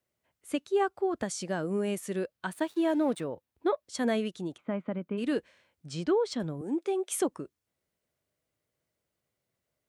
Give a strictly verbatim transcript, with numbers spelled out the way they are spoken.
関谷光太氏が運営する旭屋農場の社内ウィキに記載されている自動車の運転規則。